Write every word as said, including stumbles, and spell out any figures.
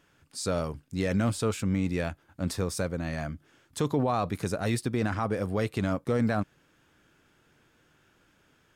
So, yeah, no social media until seven a.m. Took a while because I used to be in a habit of waking up, going down